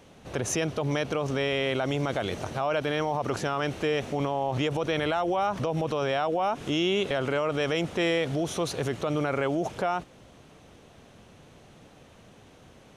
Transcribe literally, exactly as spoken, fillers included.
trescientos metros de la misma caleta. Ahora tenemos aproximadamente unos diez botes en el agua, dos motos de agua y alrededor de veinte buzos efectuando una rebusca.